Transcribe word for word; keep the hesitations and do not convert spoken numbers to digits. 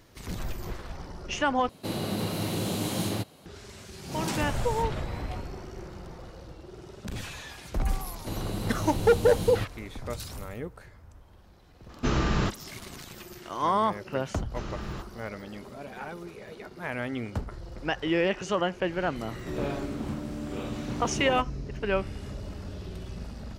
És nem halt. Norberto! Ki is használjuk. Ah, persze. Hoppa, merre menjünk? Merre menjünk? Jöjjek az aranyfegyveremmel? Ha, szia! Itt vagyok.